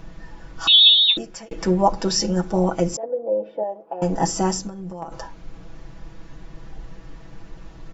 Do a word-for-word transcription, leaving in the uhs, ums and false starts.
to walk to Singapore Examination and Assessment Board.